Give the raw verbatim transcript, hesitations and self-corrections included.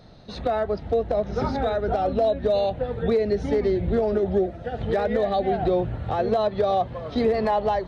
Subscribers, four thousand subscribers. I love y'all. We in the city. We on the roof. Y'all know how we do. I love y'all. Keep hitting that like.